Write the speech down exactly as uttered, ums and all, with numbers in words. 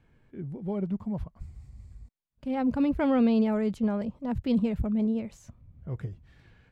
Hvor, hvor er det, du kommer fra? Okay, I'm coming from Romania originally, and I've been here for many years. Okay.